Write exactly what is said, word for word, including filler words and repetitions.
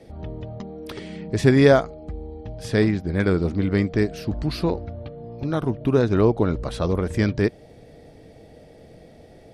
Ese día, seis de enero de dos mil veinte, supuso una ruptura desde luego con el pasado reciente